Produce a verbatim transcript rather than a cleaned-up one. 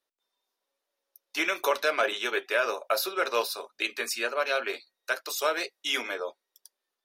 Tiene un corte amarillo veteado, azul verdoso, de intensidad variable, tacto suave y húmedo.